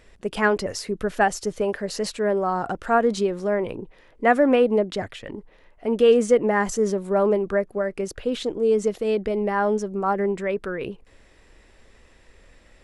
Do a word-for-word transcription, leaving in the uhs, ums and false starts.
The Countess, who professed to think her sister-in-law a prodigy of learning, never made an objection, and gazed at masses of Roman brickwork as patiently as if they had been mounds of modern drapery.